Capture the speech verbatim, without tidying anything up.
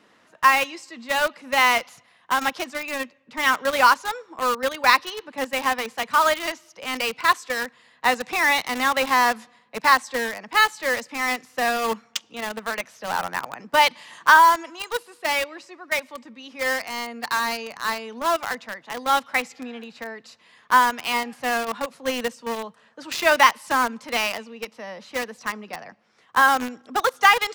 I used to joke that um, my kids are going to turn out really awesome or really wacky because they have a psychologist and a pastor as a parent, and now they have a pastor and a pastor as parents, so, you know, the verdict's still out on that one. But um, needless to say, we're super grateful to be here, and I, I love our church. I love Christ Community Church, um, and so hopefully this will, this will show that some today as we get to share this time together. Um, but let's dive into